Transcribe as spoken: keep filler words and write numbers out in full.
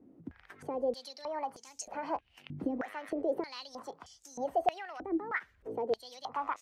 小姐姐就多用了几张纸擦汗，结果相亲对象来了一句：“你一次性用了我半包啊！”小姐姐有点尴尬。